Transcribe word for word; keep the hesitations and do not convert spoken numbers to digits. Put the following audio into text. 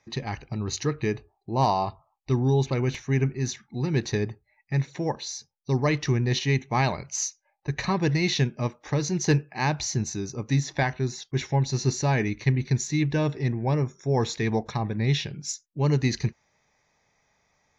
to act unrestricted, law, the rules by which freedom is limited, and force, the right to initiate violence. The combination of presence and absences of these factors which forms a society can be conceived of in one of four stable combinations. One of these con